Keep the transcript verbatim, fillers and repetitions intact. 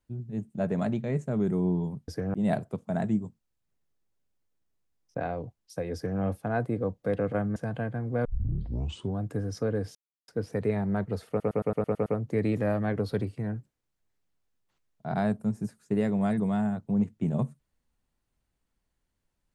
es la temática esa, pero Yo soy uno- tiene hartos fanáticos. o sea, o sea, yo soy uno de los fanáticos, pero realmente la gran web, sus antecesores que serían Macros Fron- Fron- Fron- Fron- Frontier y la Macros original. Ah, entonces sería como algo más, como un spin-off.